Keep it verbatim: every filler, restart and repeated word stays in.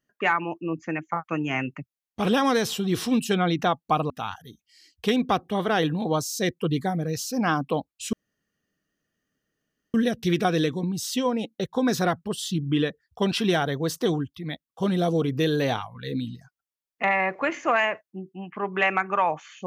sappiamo non se ne è fatto niente. Parliamo adesso di funzionalità parlamentari. Che impatto avrà il nuovo assetto di Camera e Senato su sulle attività delle commissioni e come sarà possibile conciliare queste ultime con i lavori delle aule, Emilia? Eh, questo è un, un problema grosso